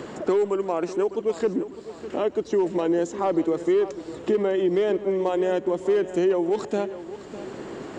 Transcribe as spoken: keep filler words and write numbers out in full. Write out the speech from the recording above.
تو هما ما عرفش الوقت ويخدموا. هاك تشوف معناها صحابي توفيت كما إيمان معناها توفيت هي وأختها